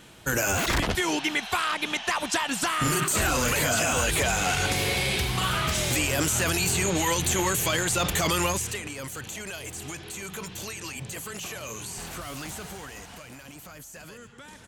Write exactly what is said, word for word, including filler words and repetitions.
Give me fuel, give me fire, give me that which I desire. Metallica. Metallica. The M seventy-two World Tour fires up Commonwealth Stadium for two nights with two completely different shows. Proudly supported by ninety-five point seven.